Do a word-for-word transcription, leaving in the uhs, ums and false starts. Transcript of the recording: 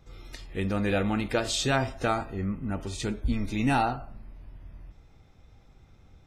en donde la armónica ya está en una posición inclinada